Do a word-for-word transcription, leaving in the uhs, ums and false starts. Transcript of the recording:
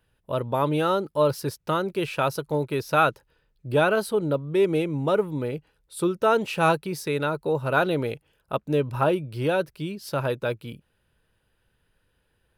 और बामियान और सिस्तान के शासकों के साथ ग्यारह सौ नब्बे में मर्व में सुल्तान शाह की सेना को हराने में अपने भाई घियाथ की सहायता की।